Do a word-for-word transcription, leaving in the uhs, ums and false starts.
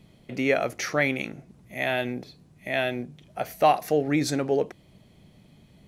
idea of training and and a thoughtful, reasonable approach